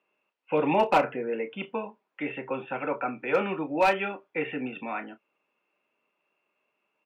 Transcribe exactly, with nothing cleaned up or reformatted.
Formó parte del equipo que se consagró campeón uruguayo ese mismo año.